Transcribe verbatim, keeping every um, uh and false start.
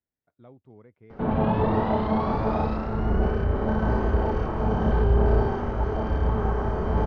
l'autore che era...